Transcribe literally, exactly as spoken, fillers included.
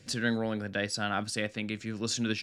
considering rolling the dice on. Obviously, I think if you've listened to the